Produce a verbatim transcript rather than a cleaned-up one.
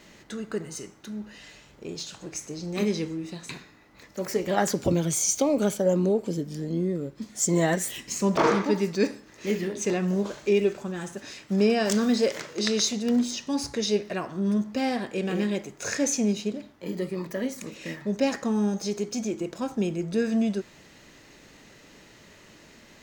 tout, il connaissait tout. Et je trouvais que c'était génial et j'ai voulu faire ça. Donc c'est grâce au premier assistant ou grâce à l'amour que vous êtes devenu euh, cinéaste? Sans doute un peu des deux. Les deux. C'est l'amour et le premier assistant. Mais euh, non, mais j'ai, j'ai, je suis devenue, je pense que j'ai... Alors, mon père et ma et mère étaient très cinéphiles. Et documentariste, votre père? Mon père, quand j'étais petite, il était prof, mais il est devenu... De...